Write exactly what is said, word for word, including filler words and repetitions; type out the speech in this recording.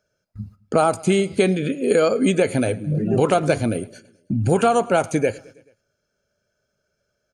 প্রার্থী ই দেখে নাই, ভোটার দেখে নাই, ভোটারও প্রার্থী দেখে।